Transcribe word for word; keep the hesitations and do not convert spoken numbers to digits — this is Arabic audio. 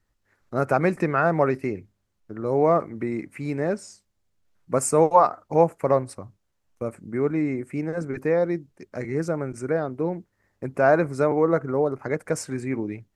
انا اتعاملت معاه مرتين. اللي هو بي في ناس، بس هو هو في فرنسا. فبيقول لي في ناس بتعرض اجهزه منزليه عندهم. انت عارف زي ما بقول لك اللي هو الحاجات كسر زيرو دي.